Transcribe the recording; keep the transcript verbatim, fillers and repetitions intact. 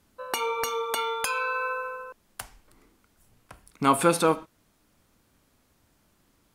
Now first off,